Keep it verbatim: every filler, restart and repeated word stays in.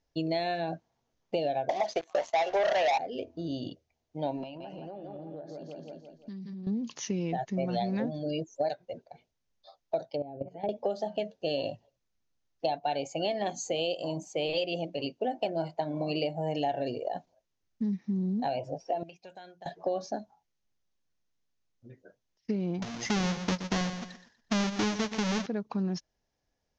imagina de verdad como si fuese algo real y no me imagino un mundo así. Ujú, O sí, sea, ¿te sería algo imaginas? muy fuerte, pues, porque a veces hay cosas que, que, que aparecen en las se- en series, en películas que no están muy lejos de la realidad. Ujú, A veces se han visto tantas cosas. sí, sí, es verdad. Uno piensa que no, pero con